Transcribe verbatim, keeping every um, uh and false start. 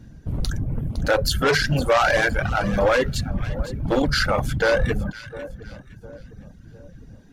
Dazwischen war er erneut Botschafter in